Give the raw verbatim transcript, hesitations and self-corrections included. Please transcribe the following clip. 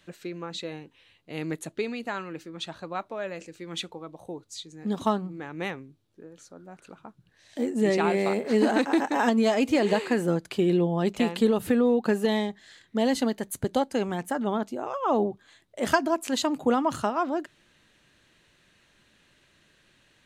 לפי מה שמצפים מאיתנו, לפי מה שהחברה פועלת, לפי מה שקורה בחוץ, שזה נכון. מהמם. זה סוד להצלחה. אני הייתי ילדה כזאת, כאילו, הייתי כאילו אפילו כזה, מאלה שמתצפתות מהצד, ואמרתי, יואו, אחד רץ לשם, כולם אחריו, רגע.